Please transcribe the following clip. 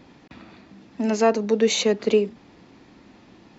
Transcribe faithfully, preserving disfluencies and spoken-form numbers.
назад в будущее три